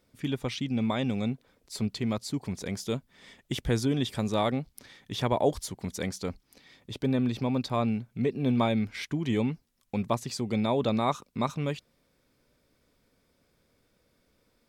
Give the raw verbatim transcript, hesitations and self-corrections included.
viele verschiedene Meinungen zum Thema Zukunftsängste. Ich persönlich kann sagen, ich habe auch Zukunftsängste. Ich bin nämlich momentan mitten in meinem Studium und was ich so genau danach machen möchte,